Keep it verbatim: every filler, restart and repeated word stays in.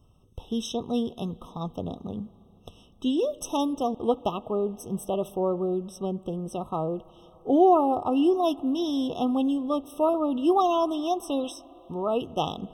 patiently and confidently. Do you tend to look backwards instead of forwards when things are hard? Or are you like me, and when you look forward, you want all the answers right then?